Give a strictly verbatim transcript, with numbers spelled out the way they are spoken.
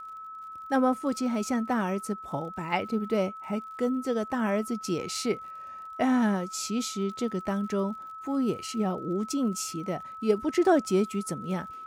那么父亲还向大儿子剖白，对不对？还跟这个大儿子解释，啊，其实这个当中不也是要无尽期的，也不知道结局怎么样。